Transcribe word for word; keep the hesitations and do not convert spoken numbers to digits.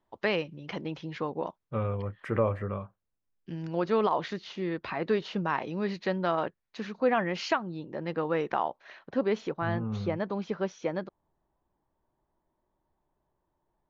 宝贝，你肯定听说过。嗯，我知道知道。嗯，我就老是去排队去买，因为是真的就是会让人上瘾的那个味道。我特别喜欢甜嗯，的东西和咸的东